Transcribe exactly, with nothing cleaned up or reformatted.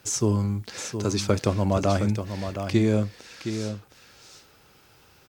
so, so dass ich vielleicht auch nochmal dahin, dahin gehe. gehe.